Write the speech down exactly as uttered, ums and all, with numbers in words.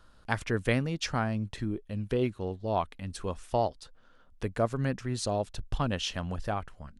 After vainly trying to inveigle Locke into a fault, the government resolved to punish him without one.